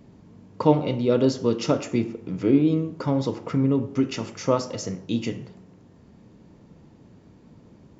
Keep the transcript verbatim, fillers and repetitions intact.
Kong and the others were charged with varying counts of criminal breach of trust as an agent